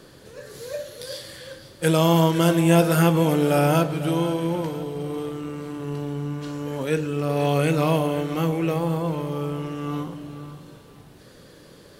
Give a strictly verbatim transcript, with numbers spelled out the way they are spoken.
إلى من يذهب العبد إلا إلى مولاه